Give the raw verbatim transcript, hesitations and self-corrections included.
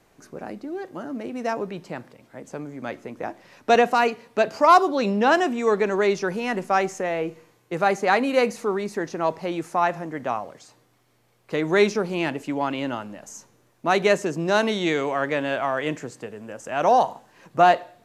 Would I do it? Well, maybe that would be tempting, right? Some of you might think that. But if I, but probably none of you are going to raise your hand if I say, if I say, I need eggs for research and I'll pay you five hundred dollars. Okay, raise your hand if you want in on this. My guess is none of you are going to, are interested in this at all. But